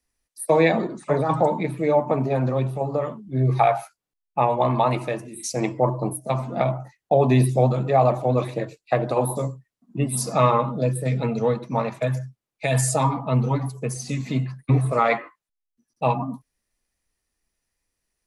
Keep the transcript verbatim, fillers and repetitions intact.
So yeah, for example, if we open the Android folder, we will have uh, one manifest. This is an important stuff. Uh, all these folders, the other folders have, have it also. This, uh, let's say, Android manifest has some Android specific things like um,